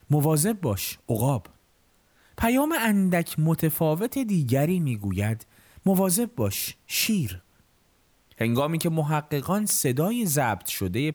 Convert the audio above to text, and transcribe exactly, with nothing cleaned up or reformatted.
مواظب باش عقاب. پیام اندک متفاوت دیگری میگوید مواظب باش شیر. هنگامی که محققان صدای ضبط شده